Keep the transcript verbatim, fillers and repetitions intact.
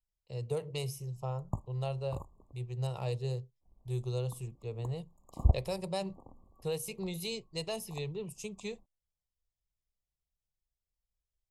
E, dört mevsim falan. Bunlar da birbirinden ayrı duygulara sürüklüyor beni. Ya kanka ben klasik müziği neden seviyorum biliyor musun? Çünkü